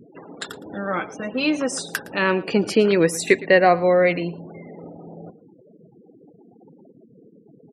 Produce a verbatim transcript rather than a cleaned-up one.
Alright, so here's a um, continuous strip that I've already